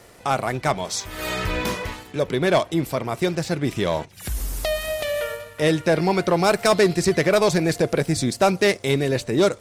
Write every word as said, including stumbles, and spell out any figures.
Arrancamos. Lo primero, información de servicio. El termómetro marca veintisiete grados en este preciso instante en el exterior.